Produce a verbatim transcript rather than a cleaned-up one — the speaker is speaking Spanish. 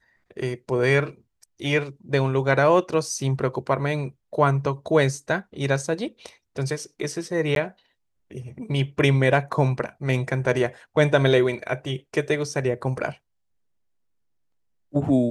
eh, poder ir de un lugar a otro sin preocuparme en cuánto cuesta ir hasta allí. Entonces, ese sería eh, mi primera compra. Me encantaría. Cuéntame, Lewin, ¿a ti qué te gustaría comprar? Ujú.